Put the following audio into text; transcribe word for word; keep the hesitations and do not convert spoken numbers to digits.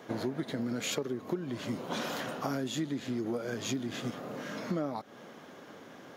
أعوذ بك من الشر كله عاجله وآجله ما